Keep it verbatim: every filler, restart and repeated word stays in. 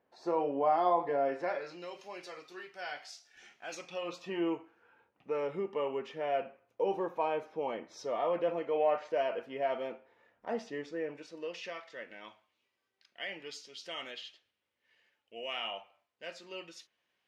So wow, guys, that is no points out of three packs, as opposed to the Hoopa, which had over five points. So I would definitely go watch that if you haven't. I seriously am just a little shocked right now. I am just astonished. Wow, that's a little dis